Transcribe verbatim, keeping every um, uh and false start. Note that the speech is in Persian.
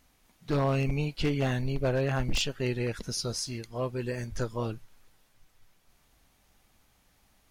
دائمی که یعنی برای همیشه، غیر اختصاصی، قابل انتقال.